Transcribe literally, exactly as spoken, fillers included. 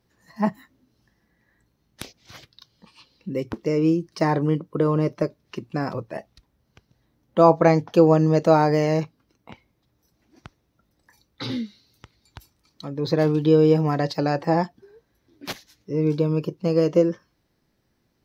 देखते अभी चार मिनट पूरे होने तक कितना होता है। टॉप रैंक के वन में तो आ गए हैं। और दूसरा वीडियो ये हमारा चला था, इस वीडियो में कितने गए थे?